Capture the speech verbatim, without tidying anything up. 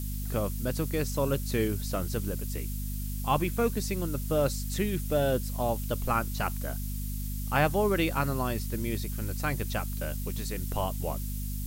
of Metal Gear Solid two Sons of Liberty. I'll be focusing on the first two thirds of the Plant chapter. I have already analysed the music from the Tanker chapter, which is in part one.